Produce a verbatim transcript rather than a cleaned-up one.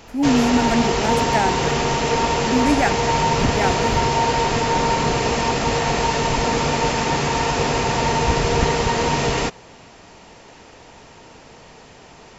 พรุ่งนี้มันวันหยุดราชการดูได้อย่างยาว